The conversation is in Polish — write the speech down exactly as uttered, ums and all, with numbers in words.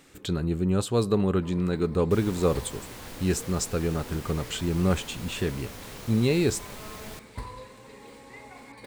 Dziewczyna nie wyniosła z domu rodzinnego dobrych wzorców. Jest nastawiona tylko na przyjemności i siebie. I nie jest